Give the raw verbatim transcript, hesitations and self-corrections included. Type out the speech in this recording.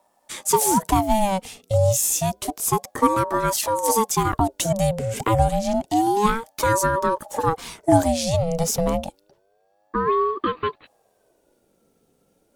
C'est vous qui avez euh, initié toute cette collaboration. Vous étiez là au tout début, à l'origine, il y a quinze ans, donc pour euh, l'origine de ce mag. Oui, effectivement.